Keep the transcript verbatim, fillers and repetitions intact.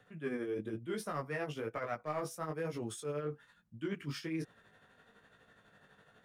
plus de, de deux cents verges par la passe, cent verges au sol, deux touchés.